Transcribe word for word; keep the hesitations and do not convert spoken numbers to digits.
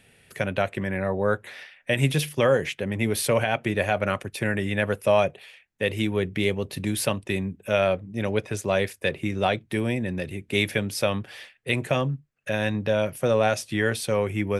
kind of documenting our work. And he just flourished. I mean, he was so happy to have an opportunity. He never thought that he would be able to do something, uh, you know, with his life that he liked doing and that he gave him some income. And uh, for the last year or so, he was